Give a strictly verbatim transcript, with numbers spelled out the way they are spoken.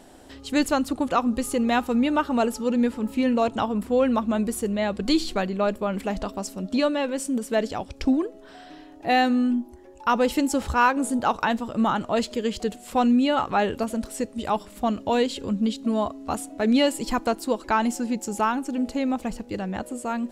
Ich will zwar in Zukunft auch ein bisschen mehr von mir machen, weil es wurde mir von vielen Leuten auch empfohlen, mach mal ein bisschen mehr über dich, weil die Leute wollen vielleicht auch was von dir mehr wissen. Das werde ich auch tun. Ähm, aber ich finde, so Fragen sind auch einfach immer an euch gerichtet von mir, weil das interessiert mich auch von euch und nicht nur, was bei mir ist. Ich habe dazu auch gar nicht so viel zu sagen zu dem Thema. Vielleicht habt ihr da mehr zu sagen.